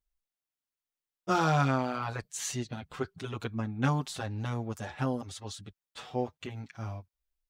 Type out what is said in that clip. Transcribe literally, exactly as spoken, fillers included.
Ah, uh, let's see. Gonna quickly look at my notes. I know what the hell I'm supposed to be talking about.